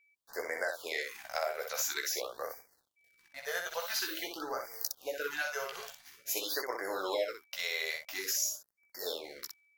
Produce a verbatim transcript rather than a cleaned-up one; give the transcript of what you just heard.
este homenaje a nuestra selección, ¿no? ¿Y por qué se eligió este lugar? ¿La terminal de Olmo? Se eligió porque es un lugar que, que es eh,